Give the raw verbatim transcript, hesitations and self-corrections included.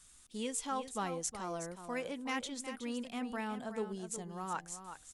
He is helped by his color, for it matches the green and brown of the weeds and rocks.